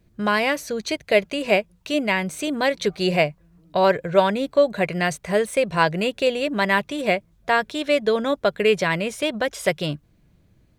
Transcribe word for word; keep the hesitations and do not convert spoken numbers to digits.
माया सूचित करती है कि नैन्सी मर चुकी है और रॉनी को घटनास्थल से भागने के लिए मनाती है ताकि वे दोनों पकड़े जाने से बच सकें।